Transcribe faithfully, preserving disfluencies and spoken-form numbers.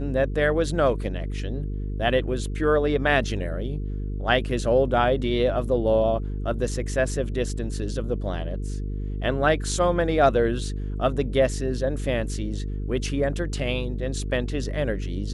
that there was no connection, that it was purely imaginary, like his old idea of the law of the successive distances of the planets, and like so many others of the guesses and fancies which he entertained and spent his energies